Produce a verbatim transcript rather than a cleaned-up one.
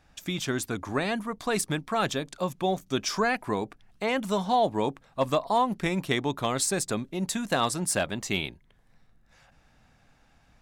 features the grand replacement project of both the track rope and the haul rope of the Ongping cable car system in two thousand seventeen.